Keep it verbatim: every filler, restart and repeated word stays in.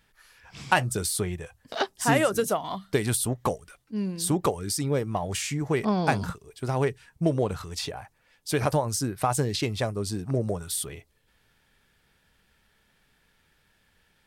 按着衰的，还有这种哦，对，就属狗的，嗯，属狗的是因为卯戌会暗合，嗯、就是它会默默的合起来，所以它通常是发生的现象都是默默的衰。